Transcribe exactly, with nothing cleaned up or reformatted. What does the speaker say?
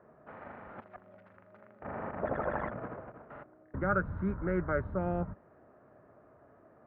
Got a seat made by Saul.